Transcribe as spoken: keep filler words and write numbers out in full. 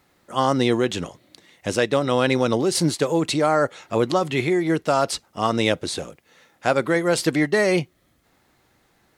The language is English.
on the original. As I don't know anyone who listens to O T R, I would love to hear your thoughts on the episode. Have a great rest of your day.